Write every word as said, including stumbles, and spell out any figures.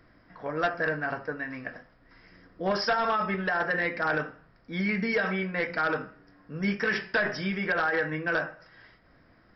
കൊള്ളത്തരം നടത്തുന്ന നിങ്ങൾ Osama bin ലാദനേക്കാളും E D അമീനേക്കാളും നികൃഷ്ട ജീവികളായ നിങ്ങൾ